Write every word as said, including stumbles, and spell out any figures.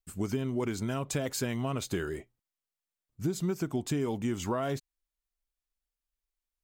within what is now Taksang Monastery. This mythical tale gives rise